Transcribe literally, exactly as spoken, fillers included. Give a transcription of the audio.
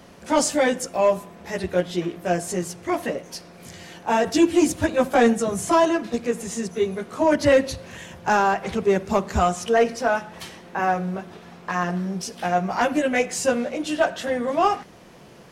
Crossroads of pedagogy versus profit. Uh, do please put your phones on silent because this is being recorded. Uh, it'll be a podcast later. Um, and um, I'm going to make some introductory remarks.